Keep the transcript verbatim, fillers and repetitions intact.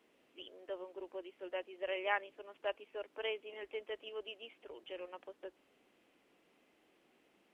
dove un gruppo di soldati israeliani sono stati sorpresi nel tentativo di distruggere una postazione